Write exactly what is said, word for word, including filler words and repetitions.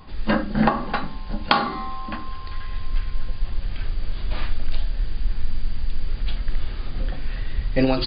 And once